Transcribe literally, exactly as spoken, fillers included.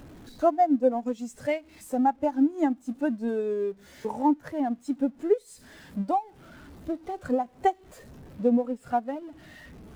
quand même de l'enregistrer. Ça m'a permis un petit peu de rentrer un petit peu plus dans peut-être la tête de Maurice Ravel,